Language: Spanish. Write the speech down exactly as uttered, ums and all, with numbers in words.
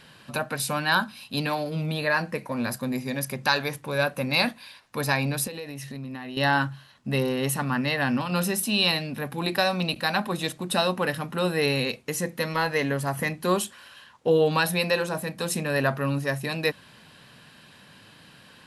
otra persona y no un migrante con las condiciones que tal vez pueda tener, pues ahí no se le discriminaría de esa manera, ¿no? No sé si en República Dominicana, pues yo he escuchado, por ejemplo, de ese tema de los acentos, o más bien de los acentos, sino de la pronunciación de